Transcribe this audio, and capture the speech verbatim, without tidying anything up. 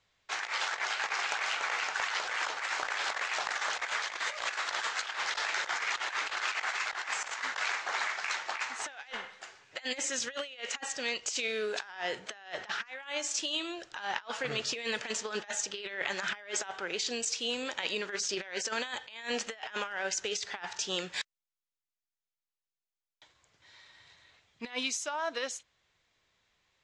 And this is really a testament to uh, the, the HiRISE team, uh, Alfred McEwen, the principal investigator, and the HiRISE operations team at University of Arizona, and the M R O spacecraft team. Now you saw this